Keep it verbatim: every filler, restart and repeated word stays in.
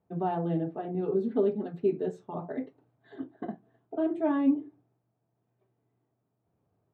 the violin if I knew it was really going to be this hard. But I'm trying.